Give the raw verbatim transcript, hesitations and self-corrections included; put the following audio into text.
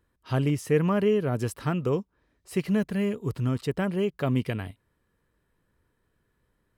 ᱦᱟᱹᱞᱤ ᱥᱮᱨᱢᱟ ᱨᱮ ᱨᱟᱡᱚᱥᱛᱷᱟᱱ ᱫᱚ ᱥᱤᱠᱷᱱᱟᱹᱛ ᱨᱮ ᱩᱛᱱᱟᱹᱣ ᱪᱮᱛᱟᱱ ᱨᱮ ᱠᱟᱹᱢᱤ ᱠᱟᱱᱟᱭ ᱾